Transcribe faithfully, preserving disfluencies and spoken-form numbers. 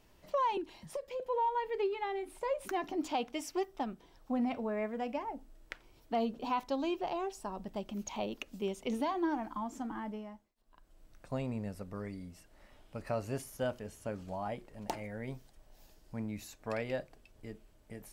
plane. So people all over the United States now can take this with them when they, wherever they go. They have to leave the aerosol, but they can take this. Is that not an awesome idea? Cleaning is a breeze because this stuff is so light and airy. When you spray it, it it's